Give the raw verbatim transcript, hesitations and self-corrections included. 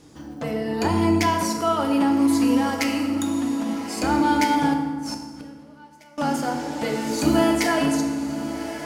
Sama vanat, puhasta luosa, suvel sais